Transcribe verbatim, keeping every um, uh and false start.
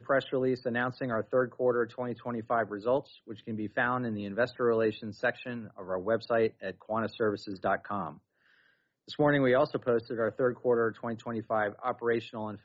press release announcing our third quarter twenty twenty-five results, which can be found in the Investor Relations section of our website at quanta services dot com. This morning, we also posted our third quarter twenty twenty-five operational and